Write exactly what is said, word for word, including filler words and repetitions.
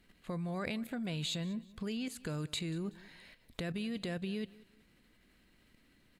For more information, please go to w w w